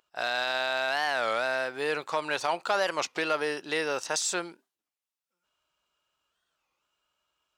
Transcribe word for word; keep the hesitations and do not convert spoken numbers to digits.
uh, Við erum komin þangað, erum að spila við liðið þessum